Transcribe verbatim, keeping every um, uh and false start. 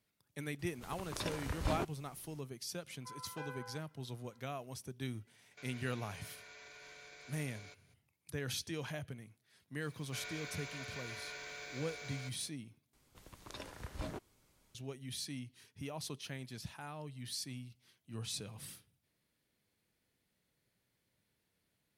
And they didn't. I want to tell you, your Bible's not full of exceptions. It's full of examples of what God wants to do in your life. Man, they are still happening. Miracles are still taking place. What do you see? Is what you see. He also changes how you see yourself.